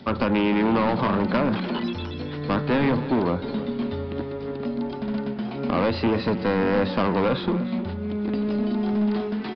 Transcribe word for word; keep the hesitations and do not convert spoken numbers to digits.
No falta ni, ni una hoja arrancada. Materia oscura. A ver si ese te es algo de eso.